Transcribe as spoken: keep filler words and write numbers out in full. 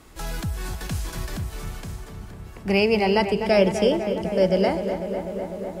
Gravy நல்லா திக்காயிடுச்சு. இப்போ இதில்